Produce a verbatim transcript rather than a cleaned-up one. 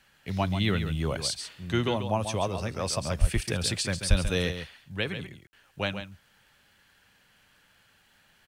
in one, one year in the U S. U S. Google, Google and one or two others, I think there was something like fifteen or sixteen percent of their revenue. When